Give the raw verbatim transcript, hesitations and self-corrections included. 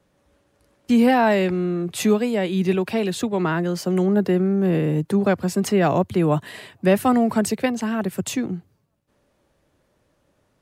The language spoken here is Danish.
De her øhm, tyverier i det lokale supermarked, som nogle af dem, øh, du repræsenterer, oplever, hvad for nogle konsekvenser har det for tyven?